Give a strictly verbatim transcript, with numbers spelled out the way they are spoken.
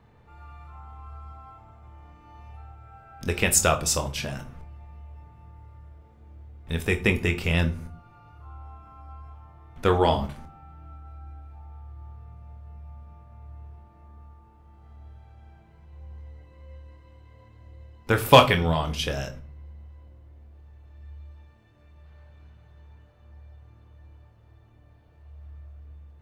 They can't stop us all, Chad. And if they think they can, they're wrong. They're fucking wrong, Chad.